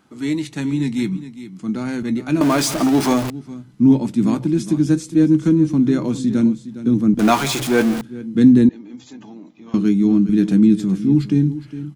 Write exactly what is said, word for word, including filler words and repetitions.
wenig Termine geben. Von daher, wenn die allermeisten Anrufer nur auf die Warteliste gesetzt werden können, von der aus sie dann irgendwann benachrichtigt werden, wenn denn im Impfzentrum ihrer Region wieder Termine zur Verfügung stehen.